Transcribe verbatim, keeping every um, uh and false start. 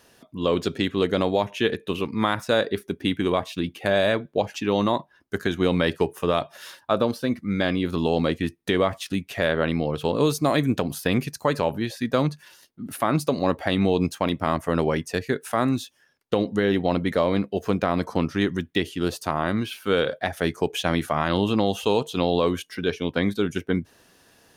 loads of people are going to watch it. It doesn't matter if the people who actually care watch it or not, because we'll make up for that. I don't think many of the lawmakers do actually care anymore at all. It was not even don't think, it's quite obvious they don't. Fans don't want to pay more than twenty pounds for an away ticket. Fans don't really want to be going up and down the country at ridiculous times for F A Cup semi-finals and all sorts and all those traditional things that have just been